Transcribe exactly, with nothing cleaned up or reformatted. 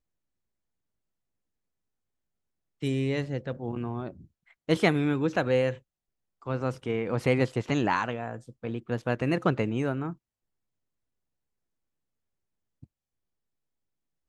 Sí, es el top uno. Es que a mí me gusta ver cosas que, o series que estén largas, películas, para tener contenido, ¿no?